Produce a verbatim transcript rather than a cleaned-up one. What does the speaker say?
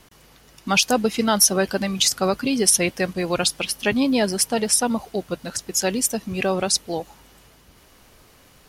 Масштабы финансово-экономического кризиса и темпы его распространения застали самых опытных специалистов мира врасплох.